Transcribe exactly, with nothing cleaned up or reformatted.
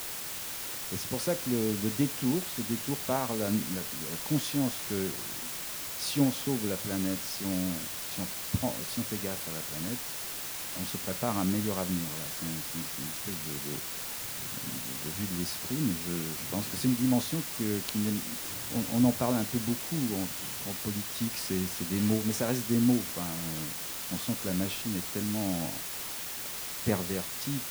Et c'est pour ça que le, le détour, ce détour par la, la, la conscience que si on sauve la planète, si on, si on, prend, si on fait gaffe à la planète, on se prépare à un meilleur avenir. Voilà. C'est une, une espèce de, de, de, de vue de l'esprit, mais je, je pense que c'est une dimension que, qui on, on en parle un peu beaucoup en, en politique, c'est, c'est des mots, mais ça reste des mots. Enfin, on sent que la machine est tellement pervertie